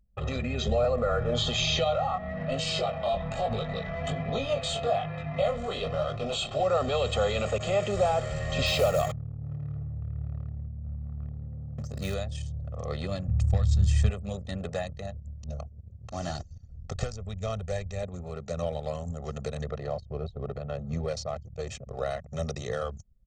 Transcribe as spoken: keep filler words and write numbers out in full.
Duty as loyal Americans to shut up, and shut up publicly. We expect every American to support our military, and if they can't do that, to shut up. The U S or U N forces should have moved into Baghdad? No. Why not? Because if we'd gone to Baghdad, we would have been all alone. There wouldn't have been anybody else with us. It would have been a U S occupation of Iraq. None of the Arab